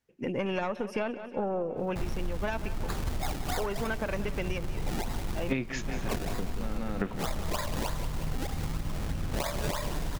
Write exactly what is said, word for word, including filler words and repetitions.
en el lado social o, o el diseño gráfico, o es una carrera independiente. Exacto.